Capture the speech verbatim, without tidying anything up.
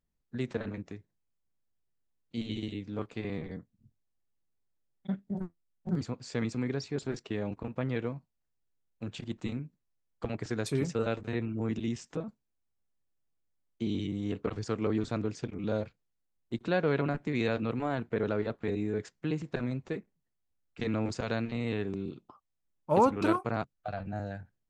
literalmente. Y lo que me hizo- se me hizo muy gracioso es que a un compañero, un chiquitín, como que se las Sí. quiso dar de muy listo y el profesor lo vio usando el celular. Y claro, era una actividad normal, pero él había pedido explícitamente que no usaran el, el celular ¿Otro? para, para nada.